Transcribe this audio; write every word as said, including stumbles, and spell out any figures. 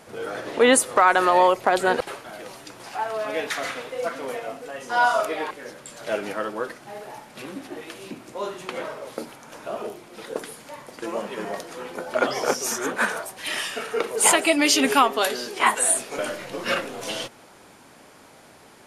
We just brought him a little present. I'll get it tucked, tucked away though. Nice. I'll give it here. Got any hard at work? Mm-hmm. Oh, did you win? No. They won. They won. Second mission accomplished. Yes.